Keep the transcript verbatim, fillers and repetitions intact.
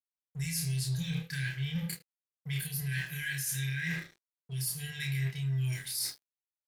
This was good timing because my R S I was only getting worse.